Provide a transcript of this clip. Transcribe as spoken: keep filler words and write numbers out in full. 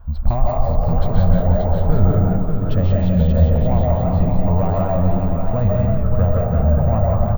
As parts experimental food change in quantity, variety, flavor, rather than quantity.